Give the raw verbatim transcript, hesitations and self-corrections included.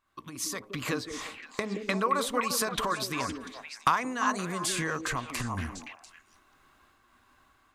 sick because, and, and notice what he said towards the end. I'm not even sure Trump can win.